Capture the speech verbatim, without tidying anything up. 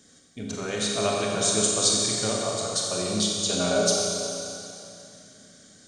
Introdueix a l'aplicació específica els expedients generats